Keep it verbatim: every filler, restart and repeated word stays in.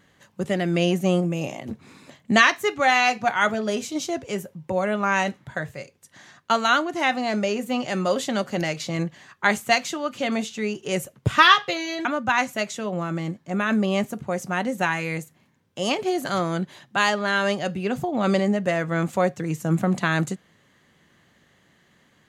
with an amazing man. Not to brag, but our relationship is borderline perfect. Along with having an amazing emotional connection, our sexual chemistry is popping. I'm a bisexual woman, and my man supports my desires and his own by allowing a beautiful woman in the bedroom for a threesome from time to time.